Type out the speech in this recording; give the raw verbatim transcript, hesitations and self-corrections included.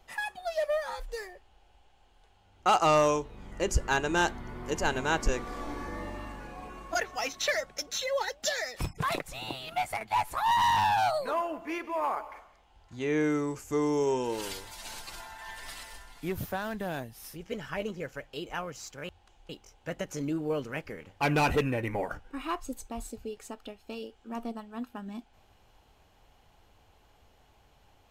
Happily ever after! Uh-oh. It's anima- It's animatic. Butterflies chirp and chew on dirt! My team is in this hole! No, B-block! You fool. You found us. We've been hiding here for eight hours straight. Bet that's a new world record. I'm not hidden anymore. Perhaps it's best if we accept our fate, rather than run from it.